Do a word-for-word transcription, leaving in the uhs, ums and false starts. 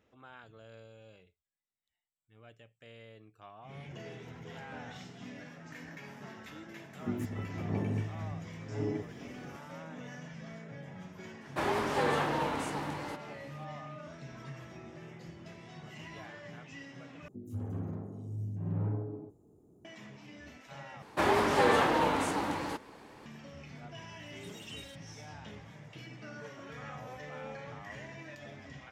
มากเลยไม่ว่าจะเป็นของย่างชิ้นทอดของทอดผลไม้อย่างครับข้าวกับปิ้งย่าง